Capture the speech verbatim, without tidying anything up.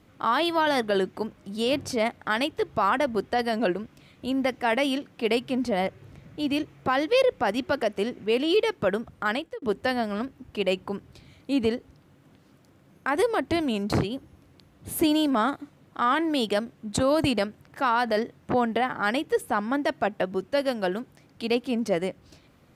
ஆய்வாளர்களுக்கும் ஏற்ற அனைத்து பாட புத்தகங்களும் இந்த கடையில் கிடைக்கின்றன. இதில் பல்வேறு பதிப்பகத்தில் வெளியிடப்படும் அனைத்து புத்தகங்களும் கிடைக்கும். இதில் அது மட்டுமின்றி சினிமா, ஆன்மீகம், ஜோதிடம், காதல் போன்ற அனைத்து சம்பந்தப்பட்ட புத்தகங்களும் கிடைக்கின்றது.